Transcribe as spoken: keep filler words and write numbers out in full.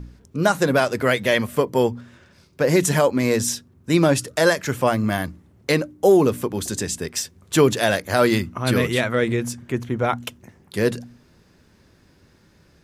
nothing about the great game of football, but here to help me is the most electrifying man in all of football statistics, George Elek. How are you, Hi, George? Mate. Yeah, very good. Good to be back. Good.